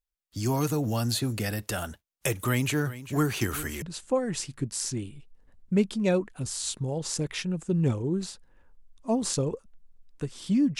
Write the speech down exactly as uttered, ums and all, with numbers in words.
you're the ones who get it done. At Grainger, Grainger we're here for you. As far as he could see, making out a small section of the nose, also the huge